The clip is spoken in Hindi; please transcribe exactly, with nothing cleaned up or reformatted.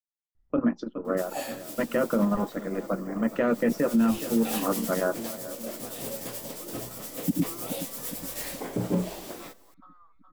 पर महसूस होगा यार। मैं क्या करूंगा उस अकेले पल में, मैं क्या कैसे अपने आप को संभालूंगा यार।